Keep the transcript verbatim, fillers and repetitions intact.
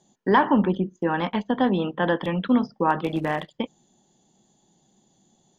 La competizione è stata vinta da trentuno squadre diverse